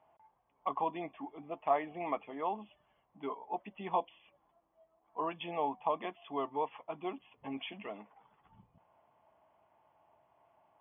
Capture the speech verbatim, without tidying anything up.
According to advertising materials, the Uppity Hops' original targets were both adults and children.